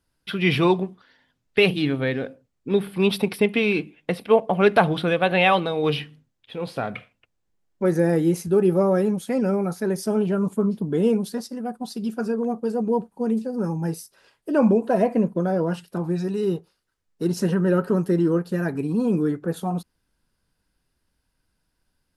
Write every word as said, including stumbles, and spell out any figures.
Isso de jogo terrível, velho. No fim, a gente tem que sempre. É sempre uma roleta russa, né? Vai ganhar ou não hoje. A gente não sabe. Pois é, e esse Dorival aí, não sei não, na seleção ele já não foi muito bem, não sei se ele vai conseguir fazer alguma coisa boa pro Corinthians não, mas ele é um bom técnico, né? Eu acho que talvez ele, ele seja melhor que o anterior, que era gringo, e o pessoal não